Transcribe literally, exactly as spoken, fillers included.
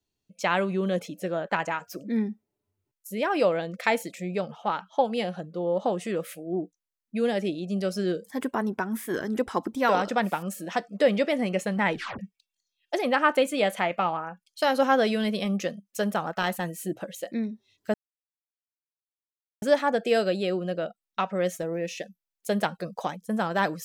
加入 Unity 这个大家族。嗯，只要有人开始去用的话，后面很多后续的服务 Unity 一定就是他就把你绑死了，你就跑不掉了。对啊，就把你绑死，他对你就变成一个生态圈。而且你知道他这次也财报啊，虽然说他的 Unity Engine 增长了大概 百分之三十四， 嗯，可是他的第二个业务那个 Operator Solution 增长更快，增长了大概 百分之五